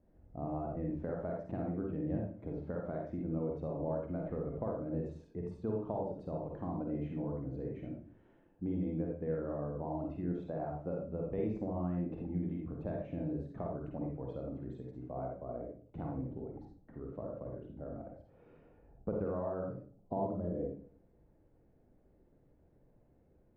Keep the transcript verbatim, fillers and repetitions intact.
uh, in Fairfax County, Virginia, because Fairfax, even though it's a large metro department, it's it still calls itself a combination organization, meaning that there are volunteer staff. The, the baseline community protection is covered twenty-four seven, three sixty-five by county employees, career firefighters and paramedics. But there are augmented